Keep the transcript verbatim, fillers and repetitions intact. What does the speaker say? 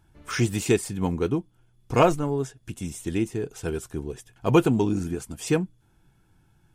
В шестьдесят седьмом году праздновалось пятидесятилетие советской власти. Об этом было известно всем.